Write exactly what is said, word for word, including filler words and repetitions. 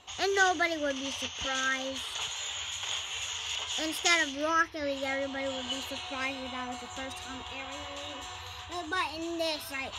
And nobody would be surprised. Instead of Rocket League, everybody would be surprised if that was the first time ever. But in this, like,